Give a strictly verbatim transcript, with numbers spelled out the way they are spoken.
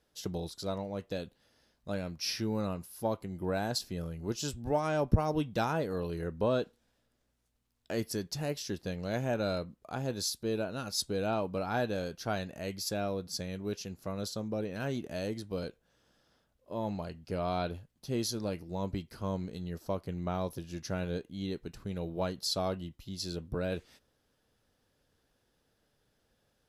vegetables because I don't like that, like I'm chewing on fucking grass feeling, which is why I'll probably die earlier. But it's a texture thing. Like I had a, I had to spit out, not spit out, but I had to try an egg salad sandwich in front of somebody, and I eat eggs, but oh my god, it tasted like lumpy cum in your fucking mouth as you're trying to eat it between a white soggy pieces of bread.